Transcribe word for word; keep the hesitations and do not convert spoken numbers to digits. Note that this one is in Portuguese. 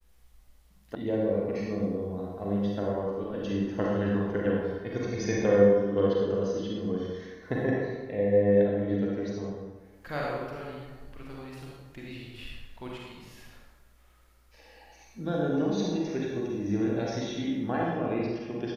E agora, continuando, vamos lá. Além de Star Wars, de Fortaleza, não, perdão. É que eu pensei em Star Wars God que eu tava assistindo hoje. É, além de doutor Stone. Cara, outro anime com protagonista inteligente. Code Geass. Mano, eu não sou muito fã de Code Geass. Eu assisti mais uma vez porque o pessoal